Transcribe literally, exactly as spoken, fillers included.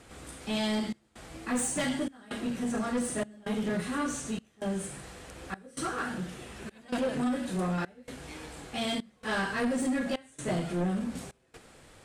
And I spent the night because I wanted to spend the night at her house because I was high. I didn't want to drive. And uh, I was in her guest bedroom.